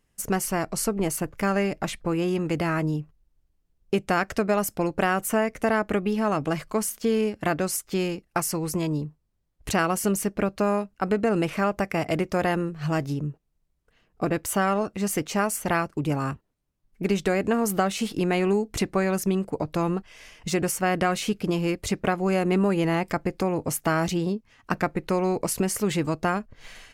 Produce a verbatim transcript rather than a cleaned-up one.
jsme se osobně setkali až po jejím vydání. I tak to byla spolupráce, která probíhala v lehkosti, radosti a souznění. Přála jsem si proto, aby byl Michal také editorem Hladím. Odepsal, že si čas rád udělá. Když do jednoho z dalších e-mailů připojil zmínku o tom, že do své další knihy připravuje mimo jiné kapitolu o stáří a kapitolu o smyslu života,